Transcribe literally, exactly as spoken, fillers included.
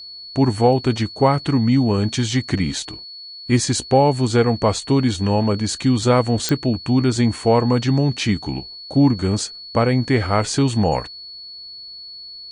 por volta de quatro mil antes de Cristo. Esses povos eram pastores nômades que usavam sepulturas em forma de montículo, kurgans, para enterrar seus mortos.